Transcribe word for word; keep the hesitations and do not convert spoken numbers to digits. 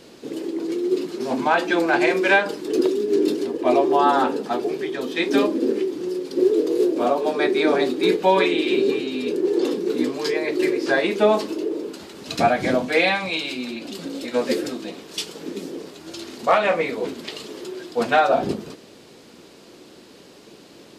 Unos machos, unas hembras, los palomos a algún pichoncito, palomos metidos en tipo y, y, y muy bien estilizaditos para que los vean y, y los disfruten. Vale, amigos, pues nada.